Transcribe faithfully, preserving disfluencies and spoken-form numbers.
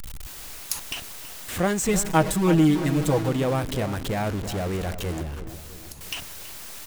Francis Atwoli ni mutongoria wa kiama kia aruti a wira Kenya.